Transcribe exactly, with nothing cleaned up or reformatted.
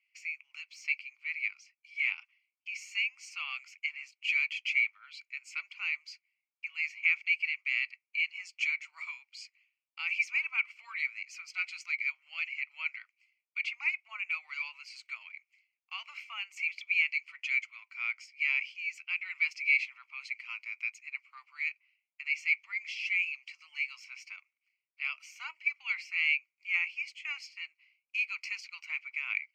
See, lip-syncing videos. Yeah, he sings songs in his judge chambers, and sometimes he lays half-naked in bed in his judge robes. Uh, he's made about forty of these, so it's not just like a one-hit wonder. But you might want to know where all this is going. All the fun seems to be ending for Judge Wilcox. Yeah, he's under investigation for posting content that's inappropriate, and they say brings shame to the legal system. Now, some people are saying, yeah, he's just an egotistical type of guy.